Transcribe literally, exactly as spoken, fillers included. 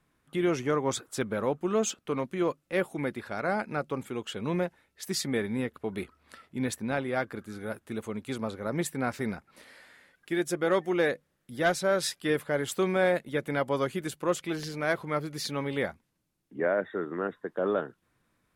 κύριος Γιώργος Τσεμπερόπουλος, τον οποίο έχουμε τη χαρά να τον φιλοξενούμε στη σημερινή εκπομπή. Είναι στην άλλη άκρη της τηλεφωνικής μας γραμμής στην Αθήνα. Κύριε Τσεμπερόπουλε, γεια σας και ευχαριστούμε για την αποδοχή της πρόσκλησης να έχουμε αυτή τη συνομιλία. Γεια σας, να είστε καλά.